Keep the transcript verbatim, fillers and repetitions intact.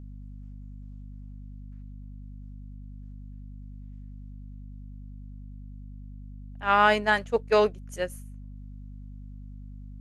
Aynen çok yol gideceğiz.